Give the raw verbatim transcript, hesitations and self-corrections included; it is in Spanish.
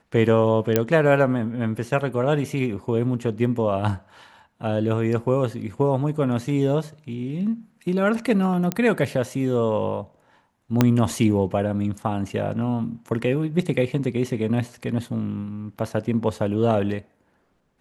Pero, pero claro, ahora me, me empecé a recordar y sí, jugué mucho tiempo a, a los videojuegos y juegos muy conocidos y, y la verdad es que no, no creo que haya sido muy nocivo para mi infancia, ¿no? Porque uy, viste que hay gente que dice que no es, que no es un pasatiempo saludable.